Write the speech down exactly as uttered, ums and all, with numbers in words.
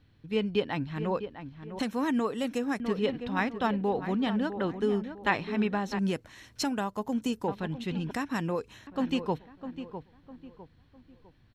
Viên Điện ảnh Hà Nội. Thành phố Hà Nội lên kế hoạch thực hiện thoái toàn bộ vốn nhà nước đầu tư tại hai mươi ba doanh nghiệp, trong đó có Công ty Cổ phần Truyền hình Cáp Hà Nội, Công ty Cổ